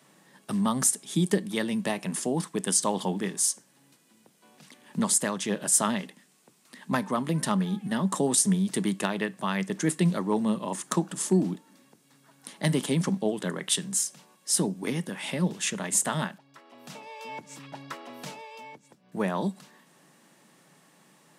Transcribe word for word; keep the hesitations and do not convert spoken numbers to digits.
amongst heated yelling back and forth with the stallholders. Nostalgia aside, my grumbling tummy now caused me to be guided by the drifting aroma of cooked food, and they came from all directions. So where the hell should I start? Well,